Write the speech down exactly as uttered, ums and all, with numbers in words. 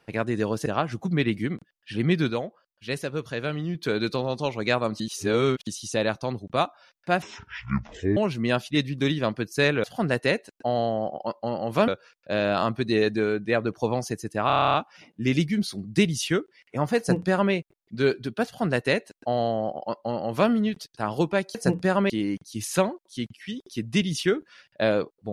regarder des recettes, et cetera. Je coupe mes légumes, je les mets dedans, je laisse à peu près vingt minutes, de temps en temps, je regarde un petit I C E, si ça a l'air tendre ou pas. Paf, je les prends, je mets un filet d'huile d'olive, un peu de sel, je prends de la tête en, en, en vingt, euh, un peu d'herbes de, de, de Provence, et cetera. Les légumes sont délicieux et en fait, ça te permet de ne pas te prendre la tête. En, en, en vingt minutes, tu as un repas qui ça te permet, qui est, qui est sain, qui est cuit, qui est délicieux. Euh, bon,